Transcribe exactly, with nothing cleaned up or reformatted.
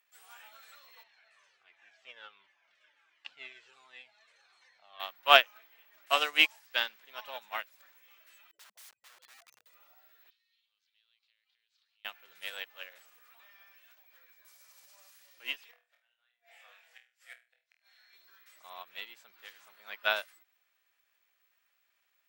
Like, we've seen him occasionally. Uh, but other weeks, it's been pretty much all Marth. Out for the melee player. But he's... Uh, maybe some kick or something like that.